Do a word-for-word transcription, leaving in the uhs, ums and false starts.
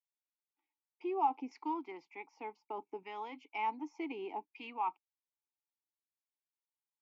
Pewaukee School District serves both the Village and the City of Pewaukee.